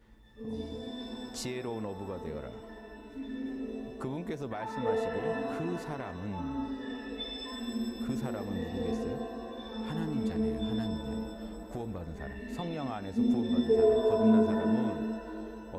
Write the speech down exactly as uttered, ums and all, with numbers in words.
지혜로운 어부가 되어라. 그분께서 말씀하시길 그 사람은 그 사람은 누구겠어요? 하나님 자녀예요. 하나님 자녀. 구원받은 사람. 성령 안에서 구원받은 사람. 거듭난 사람은